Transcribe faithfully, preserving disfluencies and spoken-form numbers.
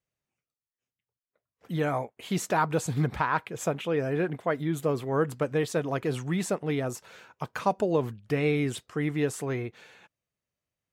you know, he stabbed us in the back, essentially. I didn't quite use those words, but they said, like, as recently as a couple of days previously,